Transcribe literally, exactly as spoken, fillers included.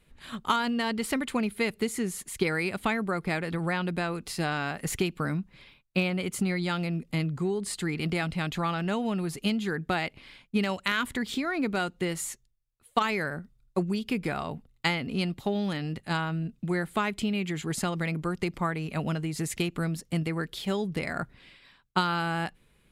On uh, December twenty-fifth, this is scary, a fire broke out at a roundabout uh, escape room, and it's near Yonge and, and Gould Street in downtown Toronto. No one was injured, but, you know, after hearing about this fire a week ago and in Poland, um, where five teenagers were celebrating a birthday party at one of these escape rooms and they were killed there, uh,